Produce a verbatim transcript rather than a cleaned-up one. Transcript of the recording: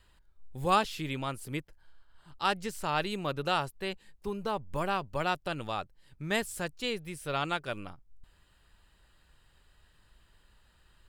वाह्, श्रीमान स्मिथ, अज्ज सारी मददा आस्तै तुं'दा बड़ा-बड़ा धन्नवाद। में सच्चैं इसदी सराह्‌ना करनां!